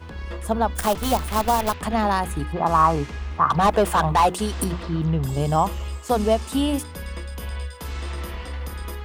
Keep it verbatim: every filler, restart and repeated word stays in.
สำหรับใครที่อยากทราบว่าลัคนาราศีคืออะไรสามารถไปฟังได้ที่ อี พี หนึ่งเลยเนาะส่วนเว็บที่